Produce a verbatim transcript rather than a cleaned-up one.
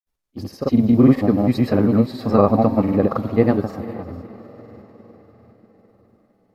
Il sortit brusquement du salon sans avoir entendu la prière de sa femme.